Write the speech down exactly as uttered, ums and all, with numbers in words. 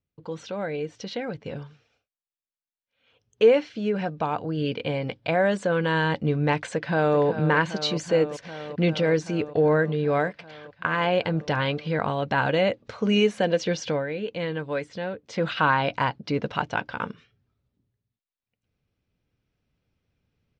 local stories to share with you. If you have bought weed in Arizona, New Mexico, Massachusetts, New Jersey, or New York, I am dying to hear all about it. Please send us your story in a voice note to hi at do the pot dot com.